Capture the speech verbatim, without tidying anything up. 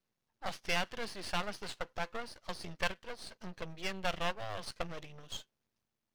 Als teatres i sales d'espectacles, els intèrprets en canvien de roba als camerinos.